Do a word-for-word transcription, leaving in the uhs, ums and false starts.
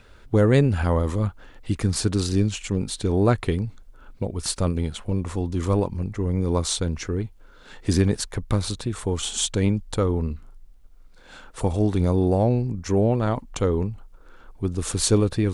wherein, however, he considers the instrument still lacking, notwithstanding its wonderful development during the last century, is in its capacity for sustained tone, for holding a long, drawn-out tone with the facility of